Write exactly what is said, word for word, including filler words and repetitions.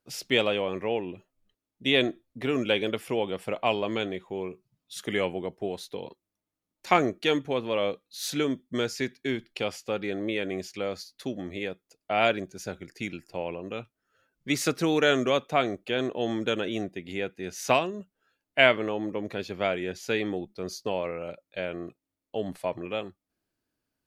spelar jag en roll? Det är en grundläggande fråga för alla människor, skulle jag våga påstå. Tanken på att vara slumpmässigt utkastad i en meningslös tomhet är inte särskilt tilltalande. Vissa tror ändå att tanken om denna integritet är sann, även om de kanske värjer sig mot den snarare än omfamnar den.